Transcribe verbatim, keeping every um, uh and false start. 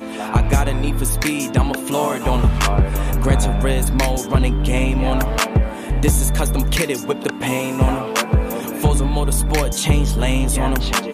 I got a need for speed, I'm a Florida on them. Gran Turismo, running game on them. This is custom kitted, whip the paint on them. Forza Motorsport, change lanes on them.